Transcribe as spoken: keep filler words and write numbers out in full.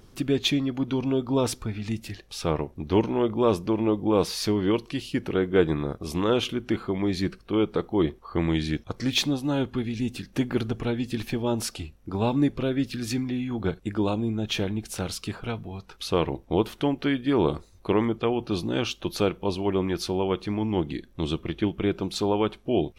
тебя чей-нибудь дурной глаз, повелитель. Сару. Дурной глаз, дурной глаз, все увертки хитрая гадина. Знаешь ли ты, Хамуизит, кто я такой? Хамуизит. Отлично знаю, повелитель, ты городоправитель Фиванский, главный правитель земли Юга и главный начальник царских работ. Сару. Вот в том-то и дело. Кроме того, ты знаешь, что царь позволил мне целовать ему ноги, но запретил при этом целовать пол.